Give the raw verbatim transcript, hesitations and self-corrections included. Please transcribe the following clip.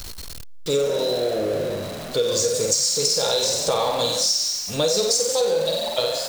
pelo, pelos efeitos especiais e tal, mas, mas é o que você falou, né?